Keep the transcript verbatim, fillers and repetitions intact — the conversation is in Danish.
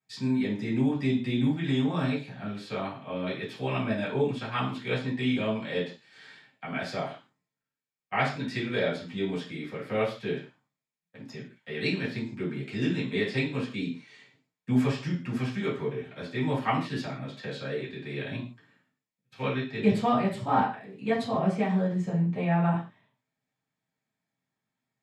Sådan, jamen det er nu, det, det er nu vi lever, ikke? Altså, og jeg tror, når man er ung, så har man måske også en idé om, at jamen, altså, resten af tilværelsen bliver måske for det første, jamen det, jeg ved ikke, om jeg tænkte, den blev mere kedelig, men jeg tænkte måske, du får styr, du får styr på det. Altså det må fremtidsanders tage sig af, det der, ikke? Jeg tror lidt, det jeg tror, jeg tror, jeg tror også, jeg havde det sådan, da jeg var